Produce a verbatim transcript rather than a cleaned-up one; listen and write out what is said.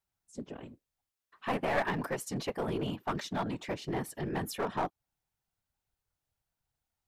to join. Hi there, I'm Kristen Ciccolini, functional nutritionist and menstrual health